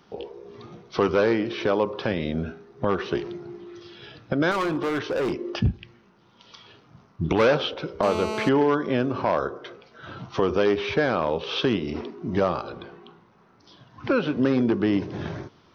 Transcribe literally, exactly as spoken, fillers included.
for they shall obtain mercy. And now in verse eight, blessed are the pure in heart, for they shall see God. What does it mean to be